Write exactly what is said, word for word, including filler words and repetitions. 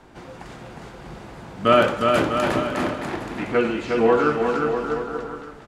But, but, but, but because it's shorter, order, order, order.